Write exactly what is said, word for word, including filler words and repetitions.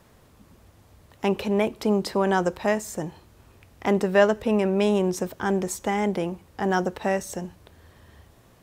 and connecting to another person and developing a means of understanding another person